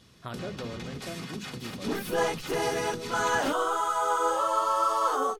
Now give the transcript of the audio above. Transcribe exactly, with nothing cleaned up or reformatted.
हांगा गव्हर्नमेंटान बूस्ट दिवपाक Reflected in my home.